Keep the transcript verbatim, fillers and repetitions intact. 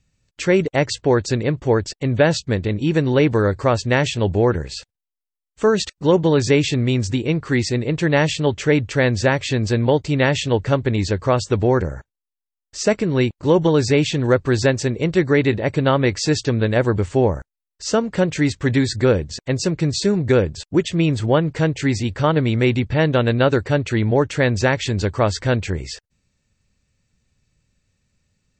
trade, exports and imports, investment and even labor across national borders. First, globalization means the increase in international trade transactions and multinational companies across the border. Secondly, globalization represents an integrated economic system than ever before. Some countries produce goods, and some consume goods, which means one country's economy may depend on another country more transactions across countries.